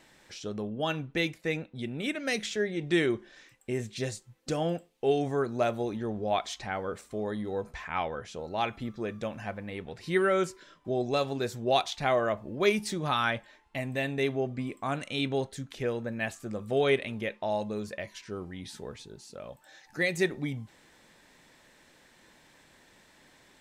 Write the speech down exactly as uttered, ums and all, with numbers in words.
So the one big thing you need to make sure you do is just don't over level your watchtower for your power. So a lot of people that don't have enabled heroes will level this watchtower up way too high, and then they will be unable to kill the Nest of the Void and get all those extra resources. So granted, we